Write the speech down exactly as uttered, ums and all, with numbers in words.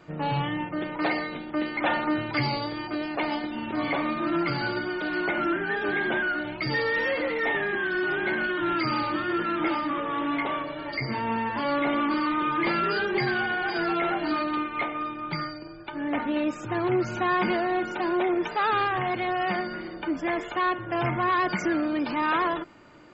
संसार संसार जसा तवा चुल्या